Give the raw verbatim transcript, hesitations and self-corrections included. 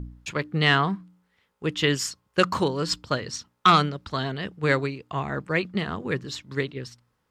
Schwecknell, which is the coolest place on the planet where we are right now, where this radio